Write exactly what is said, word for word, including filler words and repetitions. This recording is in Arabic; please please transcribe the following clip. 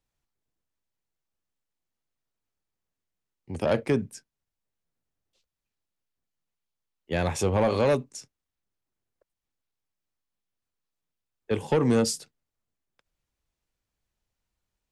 متأكد؟ يعني احسبها لك غلط. الخرم يا اسطى.